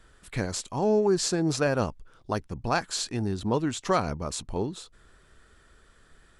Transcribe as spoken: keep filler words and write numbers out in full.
Cast always sends that up, like the blacks in his mother's tribe, I suppose.